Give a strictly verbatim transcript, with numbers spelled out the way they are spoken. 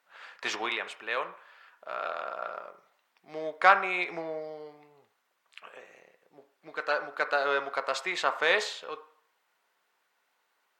της Williams πλέον, ε, μου κάνει, μου, ε, μου, μου, κατα, μου, κατα, μου καταστεί σαφές ότι